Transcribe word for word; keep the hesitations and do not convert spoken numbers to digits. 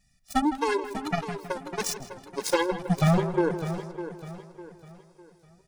Sometimes the listening to the sound of